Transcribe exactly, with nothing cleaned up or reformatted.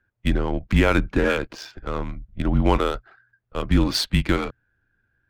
you know, be out of debt. Um, you know, we want to uh, be able to speak a